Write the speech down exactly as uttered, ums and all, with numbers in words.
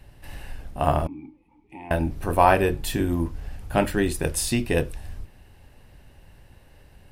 um, and provided to countries that seek it